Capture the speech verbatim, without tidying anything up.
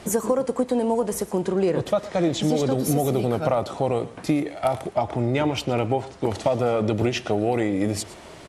за хората, които не могат да се контролират. Но това така ли, че могат да, могат да го направят хора? Ти, ако, ако нямаш наработка в това да, да броиш калории и да